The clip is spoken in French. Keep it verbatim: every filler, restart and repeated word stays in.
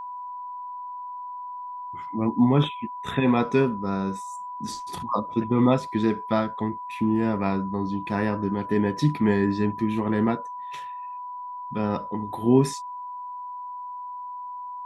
Moi, moi, je suis très matheux. Bah, c- je trouve un peu dommage que j'ai pas continué bah, dans une carrière de mathématiques, mais j'aime toujours les maths. Bah, en gros,